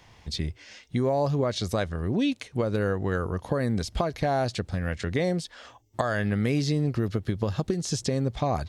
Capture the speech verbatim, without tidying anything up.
To you all who watch us live every week, whether we're recording this podcast or playing retro games, are an amazing group of people helping sustain the pod.